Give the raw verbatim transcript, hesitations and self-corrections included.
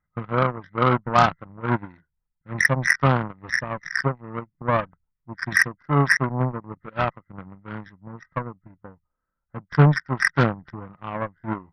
His hair was very black and wavy, and some stain of the South's chivalric blood, which was so curiously mingled with the African in the veins of most colored people, had tinged his skin to an olive hue.